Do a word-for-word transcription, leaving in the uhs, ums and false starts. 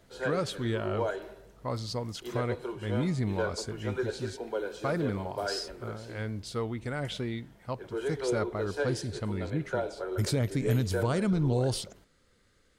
Stress we have causes all this chronic magnesium loss. It increases vitamin loss. Uh, and so we can actually help to fix that by replacing some of these nutrients. Exactly. And it's vitamin loss